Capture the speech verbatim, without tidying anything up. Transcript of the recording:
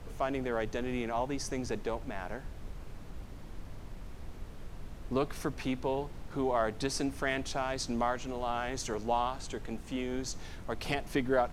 finding their identity in all these things that don't matter. Look for people who are disenfranchised and marginalized or lost or confused or can't figure out